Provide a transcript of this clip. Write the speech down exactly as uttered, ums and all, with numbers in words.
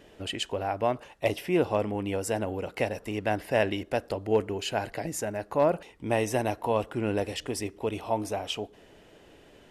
iskolában egy filharmónia zeneóra keretében fellépett a Bordeaux Sárkány zenekar, mely zenekar különleges középkori hangzások